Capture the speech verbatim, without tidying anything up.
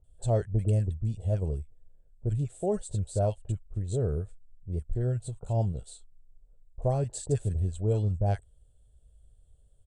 His heart began to beat heavily, but he forced himself to preserve the appearance of calmness. Pride stiffened his will and back.